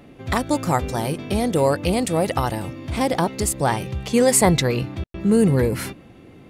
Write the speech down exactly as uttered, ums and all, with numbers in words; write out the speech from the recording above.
Apple CarPlay and or Android Auto, head-up display, keyless entry, moonroof.